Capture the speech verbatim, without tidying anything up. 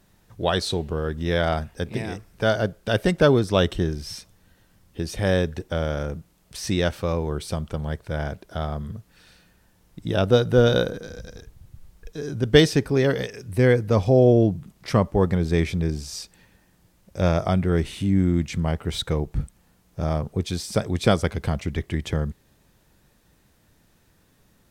Weisselberg, yeah. I think yeah. that I, I think that was like his his head uh, C F O or something like that. Um, yeah, the the the basically there the whole Trump organization is uh, under a huge microscope, uh, which is which sounds like a contradictory term.